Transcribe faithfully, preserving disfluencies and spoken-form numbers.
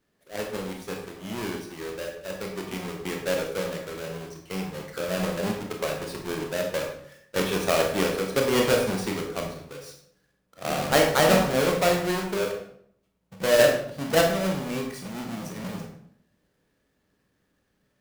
As when we've said for years here that I think that Gene would be a better filmmaker than he is a game maker. And I know many people might disagree with that, but that's just how I feel. So it's going to be interesting to see what comes of this. Uh, I, I don't know if I agree with it, but he definitely makes movies in his